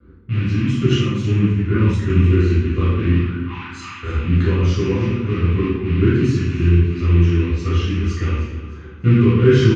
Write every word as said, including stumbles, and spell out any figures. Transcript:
Medzi úspešné absolventky Trnavskej rozhľadky patrí Mikulášova, ktorá v roku dvetisícdeväť založila Saši es ká. Tento e-shop